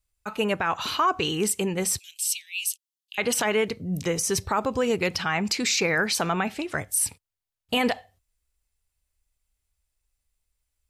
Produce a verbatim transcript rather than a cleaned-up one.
talking about hobbies in this month's series, I decided this is probably a good time to share some of my favorites. And